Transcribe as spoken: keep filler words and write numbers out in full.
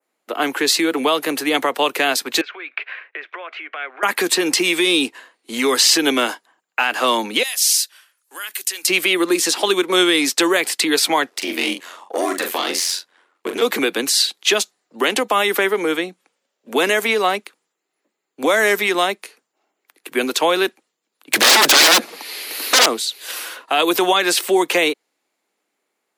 I'm Chris Hewitt and welcome to the Empire Podcast, which this week is brought to you by Rakuten T V, your cinema at home. Yes, Rakuten T V releases Hollywood movies direct to your smart T V or device with no commitments. Just rent or buy your favourite movie whenever you like, wherever you like. You could be on the toilet, you could be on the toilet, who knows? Uh, with the widest four K